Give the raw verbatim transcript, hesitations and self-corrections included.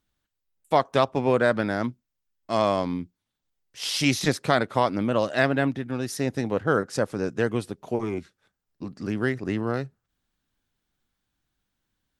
fucked up about Eminem. Um, she's just kind of caught in the middle. Eminem didn't really say anything about her except for that. There goes the Coy Leroy. Leroy.